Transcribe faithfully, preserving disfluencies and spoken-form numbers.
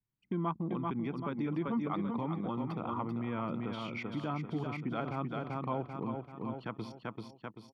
machen und bin jetzt bei D und D fünf angekommen und habe mir das Spielehandbuch, das Spielleiterhandbuch gekauft und ich habe es, ich habe es, ich habe es